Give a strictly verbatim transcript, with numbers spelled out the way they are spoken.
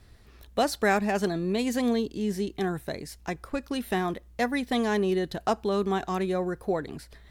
Buzzsprout has an amazingly easy interface. I quickly found everything I needed to upload my audio recordings.